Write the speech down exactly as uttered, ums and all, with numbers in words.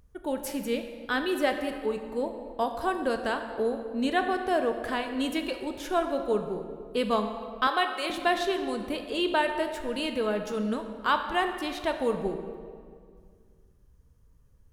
করছি যে আমি জাতির ঐক্য, অখণ্ডতা ও নিরাপত্তা রক্ষায় নিজেকে উৎসর্গ করব এবং আমার দেশবাসীর মধ্যে এই বার্তা ছড়িয়ে দেওয়ার জন্য আপ্রাণ চেষ্টা করব।